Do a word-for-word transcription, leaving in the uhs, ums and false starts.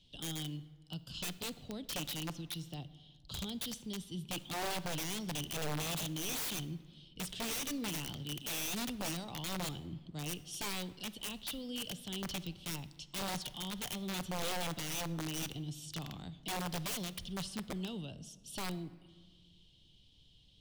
on a couple core teachings, which is that consciousness is the only reality, and imagination is creating reality, and we are all one, right? So it's actually a scientific fact. Almost all the elements in the human body were made in a star and were developed through supernovas. So